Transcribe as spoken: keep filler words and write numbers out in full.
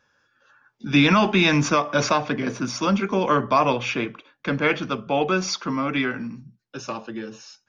The anal bean esophagus is cylindrical or bottle-shaped compared to the bulbous Chromadorean esophagus.